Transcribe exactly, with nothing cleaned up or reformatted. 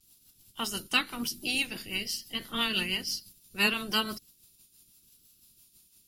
As de takomst ivich is en einleas, wêrom dan it